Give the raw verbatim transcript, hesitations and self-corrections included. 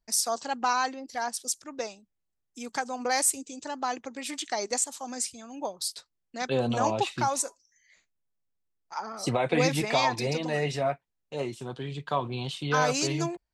É só trabalho, entre aspas, para o bem. E o candomblé, sim, tem trabalho para prejudicar. E dessa forma, assim, eu não gosto. Né? É, não, Não por acho que causa se ah, vai o prejudicar evento e alguém, tudo né, mais. já, é, se vai prejudicar alguém, acho que já Aí prejudica. não.